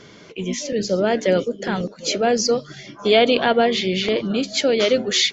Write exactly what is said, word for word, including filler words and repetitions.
igisubizo bajyaga gutanga ku kibazo yari abajije ni cyo yari gushingira